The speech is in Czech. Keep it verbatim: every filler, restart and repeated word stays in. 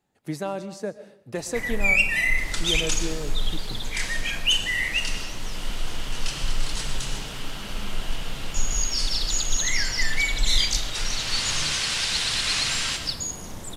Vyzáří se desetina té energie kytů.